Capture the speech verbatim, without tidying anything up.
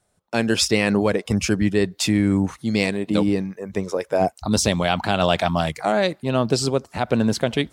understand what it contributed to humanity nope. and, and things like that. I'm the same way. I'm kind of like, I'm like, all right, you know, this is what happened in this country.